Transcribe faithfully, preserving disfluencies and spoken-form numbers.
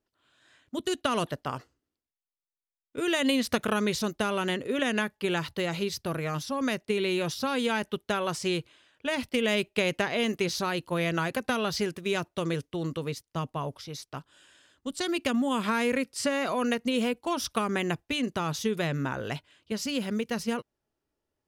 Mutta nyt aloitetaan. Ylen Instagramissa on tällainen Ylen äkkilähtö ja historian sometili, jossa on jaettu tällaisia lehtileikkeitä entisaikojen aika tällaisilta viattomilta tuntuvista tapauksista. Mutta se, mikä mua häiritsee, on, että niihin ei koskaan mennä pintaa syvemmälle ja siihen, mitä siellä